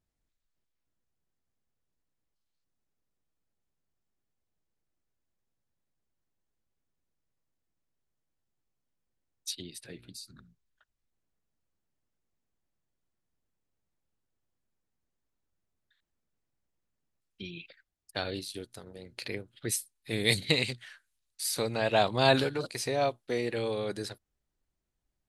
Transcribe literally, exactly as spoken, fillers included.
Sí, está difícil. Y, sabes, yo también creo, pues, eh, sonará malo lo que sea, pero